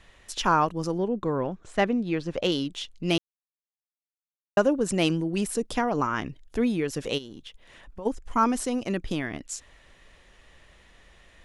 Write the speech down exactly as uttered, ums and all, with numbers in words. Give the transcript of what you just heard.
This child was a little girl, seven years of age, named The other was named Louisa Caroline, three years of age, both promising in appearance.